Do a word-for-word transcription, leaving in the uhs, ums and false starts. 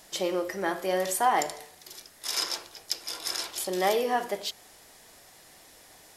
chain will come out the other side. So now you have the